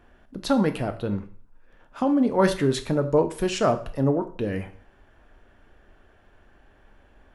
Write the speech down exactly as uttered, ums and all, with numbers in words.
But tell me, Captain, how many oysters can a boat fish up in a workday?